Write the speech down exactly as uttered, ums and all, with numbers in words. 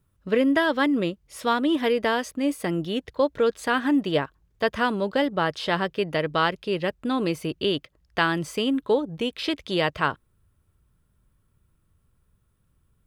वृंदावन में स्वामी हरिदास ने संगीत को प्रोत्साहन दिया तथा मुगल बादशाह के दरबार के रत्नों में से एक, तानसेन को दीक्षित किया था।